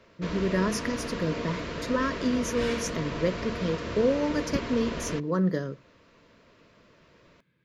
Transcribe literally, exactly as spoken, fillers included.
and he would ask us to go back to our easels and replicate all the techniques in one go.